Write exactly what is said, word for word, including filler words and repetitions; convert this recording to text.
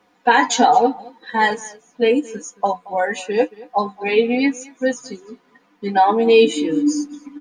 Pacha has places of worship of various Christian denominations.